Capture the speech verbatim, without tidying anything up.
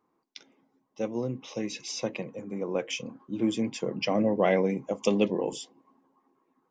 Devlin placed second in the election, losing to John O'Reilly of the Liberals.